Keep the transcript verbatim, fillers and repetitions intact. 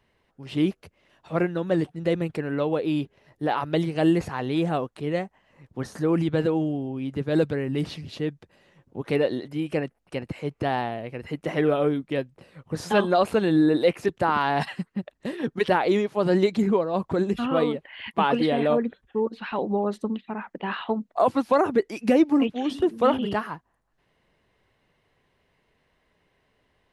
وجيك. حوار ان هما الاتنين دايما كانوا اللي هو ايه، لا عمال يغلس عليها وكده، وسلولي بدأوا يديفلوب ريليشن شيب وكده. دي كانت كانت حته كانت حته حلوه قوي بجد. خصوصا ان اه اصلا ال- الاكس بتاع بتاع ايمي فضل يجري وراه كل اه شويه كان كل بعديها شويه اللي هو يحاول يبروز وبوظ لهم الفرح بتاعهم. اه في الفرح ب... جايبه like البوس في الفرح ليه؟ بتاعها.